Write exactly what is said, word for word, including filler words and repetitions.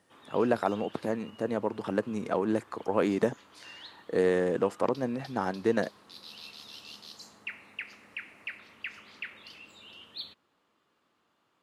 هقول لك على نقطة تاني- تانية برضو خلتني اقول لك رأيي ده. آه، لو افترضنا ان احنا عندنا